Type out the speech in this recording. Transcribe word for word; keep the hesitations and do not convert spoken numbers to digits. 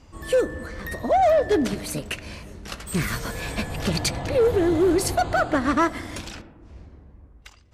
You have all the music. Now, get Blue Rose for Papa.